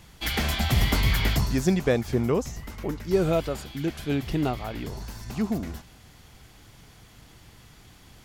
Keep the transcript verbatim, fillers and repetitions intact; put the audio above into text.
Wir sind die Band Findus. Und ihr hört das Littville Kinderradio. Juhu!